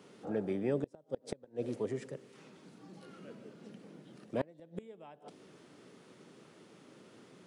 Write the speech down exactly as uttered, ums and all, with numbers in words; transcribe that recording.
अपने बीवियों के साथ तो अच्छे बनने की कोशिश करें। मैंने जब भी ये बात